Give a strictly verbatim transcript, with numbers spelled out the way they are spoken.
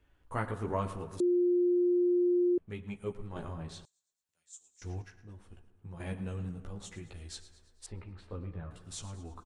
Crack of the rifle of the made me open my eyes. I saw George Milford, whom I had known in the Pell Street days, sinking slowly down to the sidewalk.